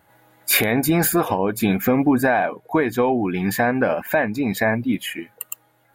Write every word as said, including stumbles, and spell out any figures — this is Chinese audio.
前金丝猴仅分布在贵州武陵山的梵净山地区。